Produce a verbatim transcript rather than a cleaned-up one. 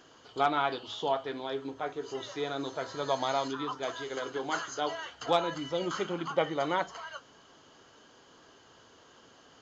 lá na área do Soter, no, no Parque Concena, no Tarsila do Amaral, no Elias Gadia, galera, Belmar Fidal, Guanadizão, no Centro Olímpico da Vila Nats.